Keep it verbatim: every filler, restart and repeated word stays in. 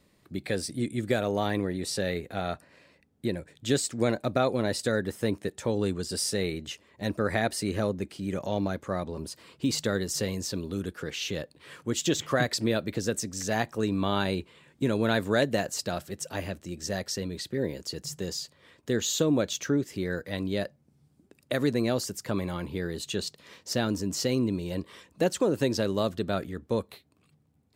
because you, you've got a line where you say, uh, you know, just when about when I started to think that Tolle was a sage and perhaps he held the key to all my problems, he started saying some ludicrous shit, which just cracks me up because that's exactly my, you know, when I've read that stuff, it's I have the exact same experience. It's this, there's so much truth here, and yet everything else that's coming on here is just sounds insane to me. And that's one of the things I loved about your book